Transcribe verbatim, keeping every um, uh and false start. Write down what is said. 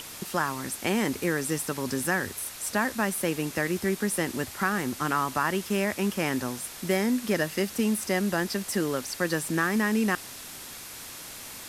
flowers, and irresistible desserts. Start by saving thirty-three percent with Prime on all body care and candles. Then get a fifteen stem bunch of tulips for just nine ninety-nine.